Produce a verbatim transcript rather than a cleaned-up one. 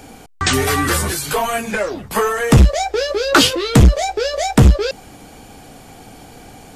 Yeah, this is going to parade.